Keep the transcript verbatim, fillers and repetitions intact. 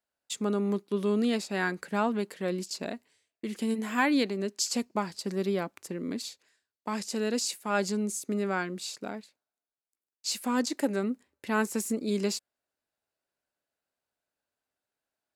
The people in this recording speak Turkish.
Düşmanın mutluluğunu yaşayan kral ve kraliçe, ülkenin her yerine çiçek bahçeleri yaptırmış, bahçelere şifacının ismini vermişler. Şifacı kadın, prensesin iyileşmesini